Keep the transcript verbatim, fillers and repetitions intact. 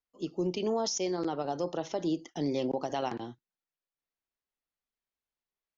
i continua sent el navegador preferit en llengua catalana.